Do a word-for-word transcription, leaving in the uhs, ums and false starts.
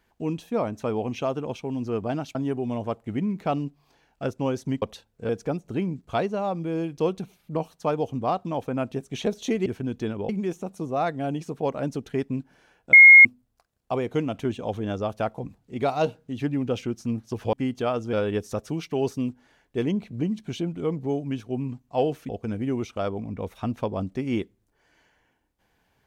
Und ja, in zwei Wochen startet auch schon unsere Weihnachtskampagne, wo man noch was gewinnen kann als neues Mitglied. Wer jetzt ganz dringend Preise haben will, sollte noch zwei Wochen warten, auch wenn das jetzt geschäftsschädigend findet, den aber auch irgendwie ist dazu sagen, ja, nicht sofort einzutreten. Aber ihr könnt natürlich auch, wenn ihr sagt, ja komm, egal, ich will die unterstützen, sofort geht, ja, also wer jetzt dazu stoßen, der Link blinkt bestimmt irgendwo um mich rum auf, auch in der Videobeschreibung und auf handverband punkt de.